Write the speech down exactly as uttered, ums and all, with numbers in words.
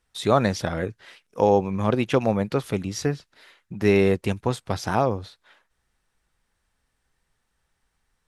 opciones, ¿sabes? O mejor dicho, momentos felices de tiempos pasados.